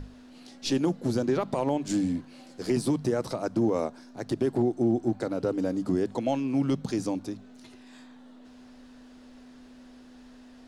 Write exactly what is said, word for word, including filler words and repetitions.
Chez nos cousins, déjà parlons du réseau théâtre ado à, à Québec ou au, au Canada, Mélanie Goyette. Comment nous le présenter?